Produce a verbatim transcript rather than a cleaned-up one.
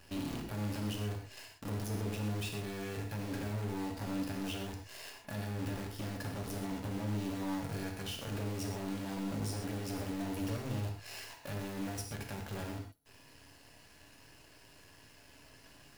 Pamiętam, że bardzo dobrze nam się tam grało, pamiętam, że Darek i Janka bardzo nam pomogli, bo też organizowali nam, zorganizowali nam widownię na spektakle.